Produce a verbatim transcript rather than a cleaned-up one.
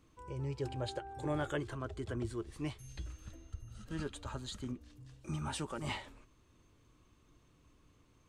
えー、抜いておきました。この中に溜まっていた水をですね。それではちょっと外してみましょうかね。